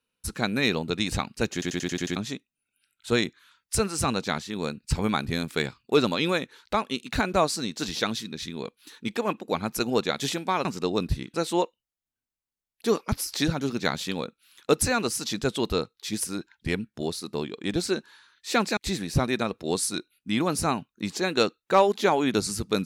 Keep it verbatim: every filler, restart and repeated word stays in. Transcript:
是看内容的立场在决决决决决决相信，所以政治上的假新闻才会满天飞啊！为什么？因为当你一看到是你自己相信的新闻，你根本不管它真或假，就先扒了这样子的问题再说，就啊，其实它就是个假新闻。而这样的事情在做的，其实连博士都有，也就是像这样基比萨列大的博士，理论上你这样一个高教育的知识分